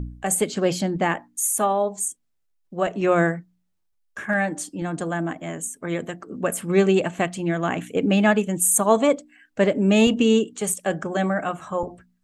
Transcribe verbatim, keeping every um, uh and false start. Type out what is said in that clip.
a situation that solves what your current, you know, dilemma is, or your, the, what's really affecting your life. It may not even solve it, but it may be just a glimmer of hope